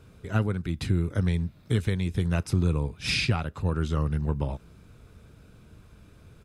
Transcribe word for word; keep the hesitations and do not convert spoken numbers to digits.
I wouldn't be too, I mean, if anything, that's a little shot of cortisone and we're ball.